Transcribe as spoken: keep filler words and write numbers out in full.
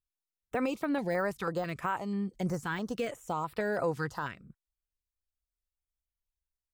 They're made from the rarest organic cotton and designed to get softer over time.